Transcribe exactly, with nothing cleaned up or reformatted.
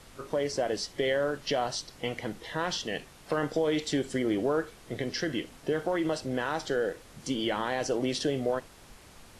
workplace that is fair, just, and compassionate for employees to freely work and contribute. Therefore, you must master D E I as it leads to a more